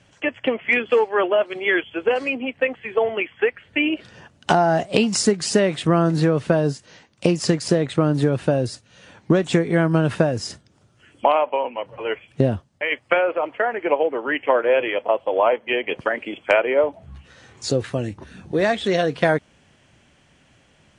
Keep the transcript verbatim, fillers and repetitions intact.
Gets confused over eleven years. Does that mean he thinks he's only sixty? Uh, eight six six, Ron Zero Fez. eight six six, Ron Zero Fez. Richard, you're on Run a Fez. My bone, my brothers. Yeah. Hey, Fez, I'm trying to get a hold of Retard Eddie about the live gig at Frankie's Patio. So funny. We actually had a character.